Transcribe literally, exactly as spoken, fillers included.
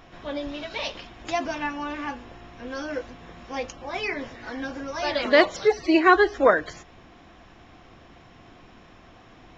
wanted me to make. Yeah, but I want to have another, like, layers, another layer. Let's just see how this works.